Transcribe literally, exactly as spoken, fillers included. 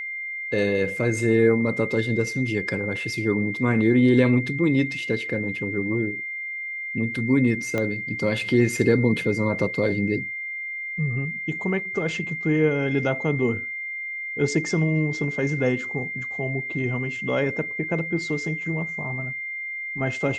é, fazer uma tatuagem dessa um dia, cara. Eu acho esse jogo muito maneiro e ele é muito bonito esteticamente. É um jogo muito bonito, sabe? Então acho que seria bom de fazer uma tatuagem dele. Uhum. E como é que tu acha que tu ia lidar com a dor? Eu sei que você não, você não faz ideia de, co- de como que realmente dói, até porque cada pessoa sente de uma forma, né? Mas tu acha